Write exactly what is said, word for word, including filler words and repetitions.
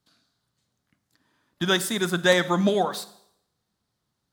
Do they see it as a day of remorse?